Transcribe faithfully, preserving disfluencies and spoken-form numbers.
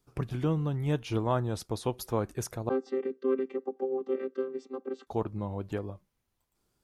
Определенно нет желания способствовать эскалации риторики по поводу этого весьма прискорбного дела.